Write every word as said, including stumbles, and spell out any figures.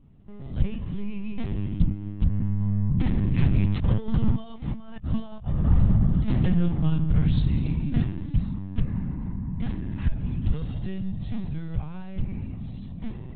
Lately, have you told him of my clock and of my mercy? Have you looked into their eyes?